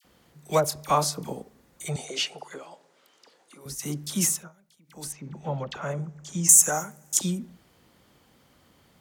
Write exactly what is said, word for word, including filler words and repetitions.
What's possible in Haitian Creole? You will say qui ça, qui possible. One more time. Qui ça, qui